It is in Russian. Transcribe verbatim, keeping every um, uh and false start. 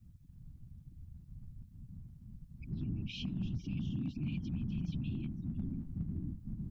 Я вообще уже свяжусь с этими детьми.